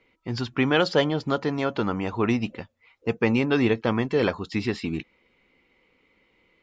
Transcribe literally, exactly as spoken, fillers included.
En sus primeros años no tenía autonomía jurídica, dependiendo directamente de la justicia civil.